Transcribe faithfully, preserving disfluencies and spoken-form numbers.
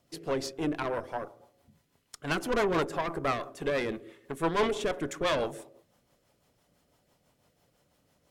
place in our heart. And that's what I want to talk about today. And, and from Romans chapter twelve,